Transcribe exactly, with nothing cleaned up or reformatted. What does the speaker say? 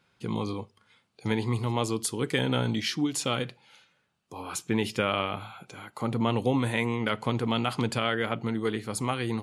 Immer so. Denn wenn ich mich nochmal so zurückerinnere an die Schulzeit, boah, was bin ich da, da konnte man rumhängen, da konnte man Nachmittage, hat man überlegt, was mache ich noch